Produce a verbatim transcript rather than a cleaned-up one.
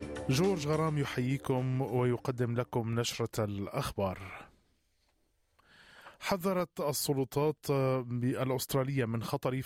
جورج غرام يحييكم ويقدم لكم نشرة الأخبار. حذرت السلطات الأسترالية من خطر